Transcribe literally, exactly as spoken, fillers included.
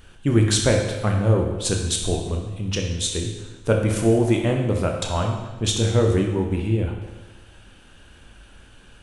You expect, I know, said Miss Portman ingenuously, that before the end of that time Mister Hervey will be here.